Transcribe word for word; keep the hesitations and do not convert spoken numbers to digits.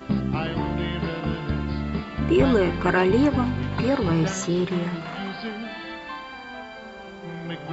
Белая королева, первая серия.